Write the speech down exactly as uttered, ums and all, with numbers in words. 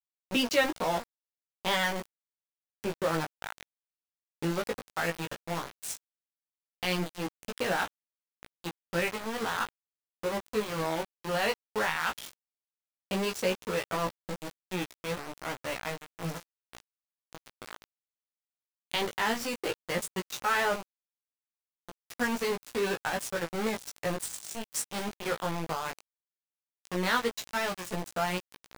Be gentle and be grown up about it. You look at the part of you that wants, and you pick it up, you put it in your lap, little two-year-old, you let it crash, and you say to it, oh, huge feelings, aren't they? I and as you think this, the child turns into a sort of mist and seeps into your own body. So now the child is inside you.